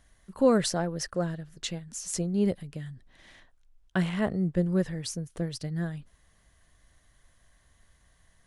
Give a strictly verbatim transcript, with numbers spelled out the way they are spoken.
Of course, I was glad of the chance to see Nita again. I hadn't been with her since Thursday night.